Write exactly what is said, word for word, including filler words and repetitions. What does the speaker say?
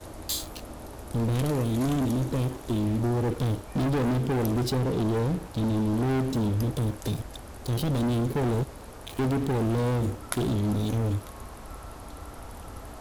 Mbara wa man mapat tim buru pat ma jo mapol gicito iye ka neno lee tim mapat pat kaka danyang kulu gipol leo ki i mbara wa.